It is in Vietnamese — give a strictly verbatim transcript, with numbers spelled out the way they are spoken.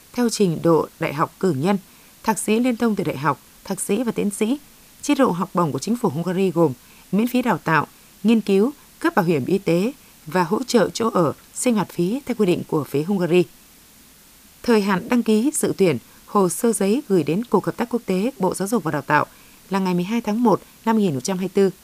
theo trình độ đại học cử nhân, thạc sĩ liên thông từ đại học, thạc sĩ và tiến sĩ. Chế độ học bổng của chính phủ Hungary gồm miễn phí đào tạo, nghiên cứu, cấp bảo hiểm y tế và hỗ trợ chỗ ở, sinh hoạt phí theo quy định của phía Hungary. Thời hạn đăng ký dự tuyển, hồ sơ giấy gửi đến Cục Hợp tác Quốc tế, Bộ Giáo dục và Đào tạo là ngày mười hai tháng một năm hai nghìn không trăm hai mươi tư.